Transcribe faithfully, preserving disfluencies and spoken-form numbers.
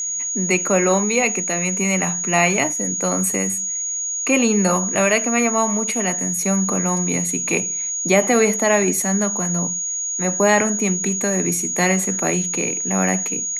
de Colombia, que también tiene las playas. Entonces, qué lindo. La verdad que me ha llamado mucho la atención Colombia, así que ya te voy a estar avisando cuando me pueda dar un tiempito de visitar ese país que la verdad que